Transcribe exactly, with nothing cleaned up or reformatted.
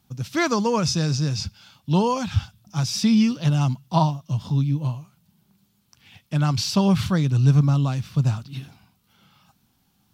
But the fear of the Lord says this, Lord, I see you and I'm awe of who you are. And I'm so afraid of living my life without you.